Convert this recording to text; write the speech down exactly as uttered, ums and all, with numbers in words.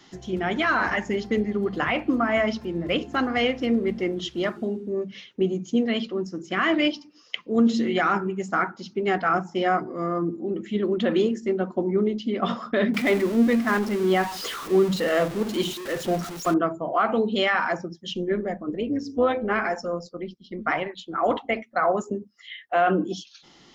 Tina, ja, also ich bin die Ruth Leitenmeier, ich bin Rechtsanwältin mit den Schwerpunkten Medizinrecht und Sozialrecht und ja, wie gesagt, ich bin ja da sehr äh, viel unterwegs in der Community, auch äh, keine Unbekannte mehr und äh, gut, ich so von der Verortung her, also zwischen Nürnberg und Regensburg, ne, also so richtig im bayerischen Outback draußen, ähm, ich